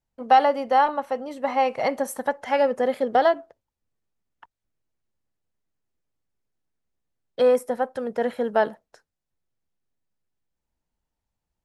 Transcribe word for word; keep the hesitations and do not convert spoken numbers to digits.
بلدي ده ما فادنيش بحاجة. انت استفدت حاجة بتاريخ البلد؟ ايه استفدت من تاريخ البلد؟